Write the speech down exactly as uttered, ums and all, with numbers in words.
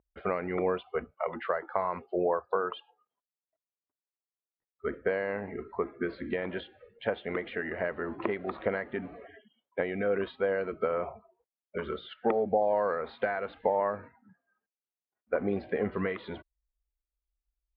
different on yours, but I would try COM four first. Click there. You'll click this again, just testing to make sure you have your cables connected. Now you notice there that the there's a scroll bar or a status bar. That means the information is